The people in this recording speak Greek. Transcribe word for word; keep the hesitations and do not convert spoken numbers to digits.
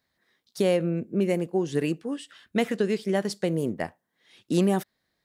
και μηδενικούς ρήπους μέχρι το δύο χιλιάδες πενήντα. Είναι